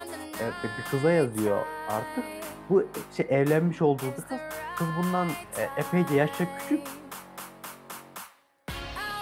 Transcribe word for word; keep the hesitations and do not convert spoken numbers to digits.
Evet, bir kıza yazıyor artık. Bu şey, evlenmiş olduğu kız. Kız bundan e, epeyce yaşça küçük.